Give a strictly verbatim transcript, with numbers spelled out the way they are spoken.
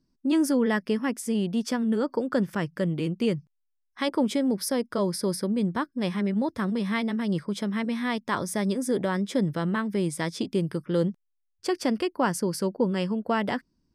Nhưng dù là kế hoạch gì đi chăng nữa cũng cần phải cần đến tiền. Hãy cùng chuyên mục Soi cầu số số miền Bắc ngày hai mươi mốt tháng mười hai năm hai nghìn không trăm hai mươi hai tạo ra những dự đoán chuẩn và mang về giá trị tiền cực lớn. Chắc chắn kết quả xổ số của ngày hôm qua đã